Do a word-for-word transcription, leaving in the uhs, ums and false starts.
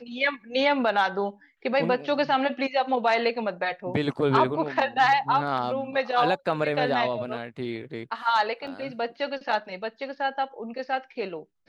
नियम नियम बना दूं कि भाई बच्चों के उन सामने प्लीज आप मोबाइल लेके मत बैठो। बिल्कुल आपको करना है बिल्कुल, आप रूम में हाँ जाओ, अलग जो भी कमरे में करना है जाओ करो। अपना, ठीक ठीक। हाँ लेकिन प्लीज हाँ बच्चों के साथ नहीं, बच्चे के साथ आप उनके साथ खेलो।